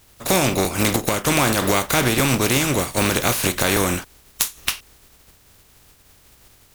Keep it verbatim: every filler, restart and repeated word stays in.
Kongo nigukwata omwanya gwa kabiri omu burengwa omuri Afrika yoona.